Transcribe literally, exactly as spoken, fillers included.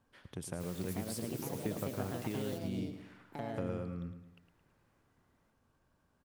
Deshalb, also da gibt es auf jeden Fall Charaktere, die ähm,